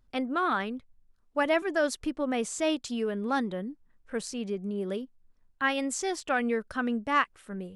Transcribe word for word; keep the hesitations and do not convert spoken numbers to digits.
And mind, whatever those people may say to you in London, proceeded Neelie, I insist on your coming back for me.